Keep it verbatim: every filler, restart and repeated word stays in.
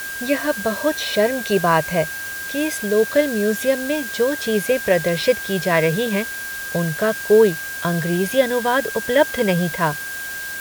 यह बहुत शर्म की बात है कि इस लोकल म्यूज़ियम में जो चीज़ें प्रदर्शित की जा रही हैं, उनका कोई अंग्रेज़ी अनुवाद उपलब्ध नहीं था।